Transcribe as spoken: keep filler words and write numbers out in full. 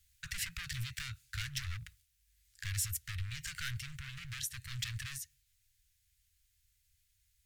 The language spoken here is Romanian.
poate fi potrivită ca job, care să-ți permită ca în timpul liber să te concentrezi